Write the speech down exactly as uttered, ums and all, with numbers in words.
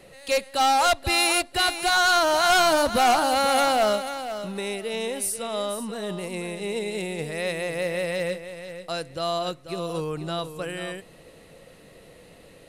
कि काबे का काबा मेरे सामने है, अदा क्यों न फर